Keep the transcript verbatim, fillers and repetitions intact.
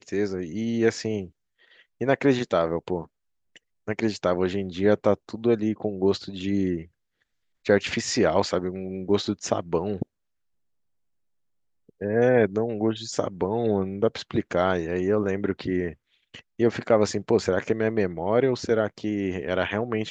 certeza. E assim, inacreditável, pô. Inacreditável. Hoje em dia tá tudo ali com gosto de, de artificial, sabe? Um gosto de sabão. É, dá um gosto de sabão, não dá pra explicar. E aí eu lembro que e eu ficava assim, pô, será que é minha memória ou será que era realmente